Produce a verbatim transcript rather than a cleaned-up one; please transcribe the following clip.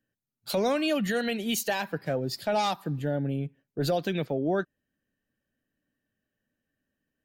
Colonial German East Africa was cut off from Germany, resulting with a war